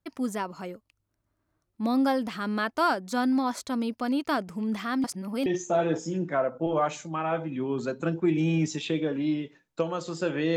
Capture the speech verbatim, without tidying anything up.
पूजा भयो। मङ्गलधाममा त जन्माष्टमी पनि त धुमधाम não é? Estádio assim, cara, pô, eu acho maravilhoso. É tranquilinho, você chega ali, toma sua cerveja.